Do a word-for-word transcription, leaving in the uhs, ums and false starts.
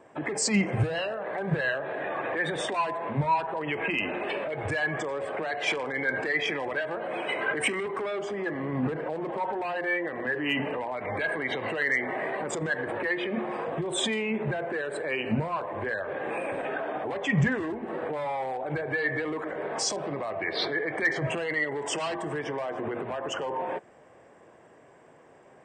You can see there and there, there's a slight mark on your key. A dent or a scratch or an indentation or whatever. If you look closely and on the proper lighting and maybe well, definitely some training and some magnification, you'll see that there's a mark there. What you do, well, and they, they look at something about this. It, it takes some training and we'll try to visualize it with the microscope.